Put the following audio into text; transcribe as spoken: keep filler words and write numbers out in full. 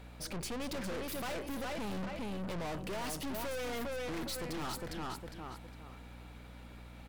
Continue to hurt, fight through the pain, and while gasping for air, reach the top.